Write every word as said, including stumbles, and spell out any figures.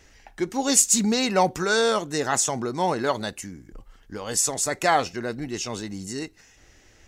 que pour estimer l'ampleur des rassemblements et leur nature. Le récent saccage de l'avenue des Champs-Élysées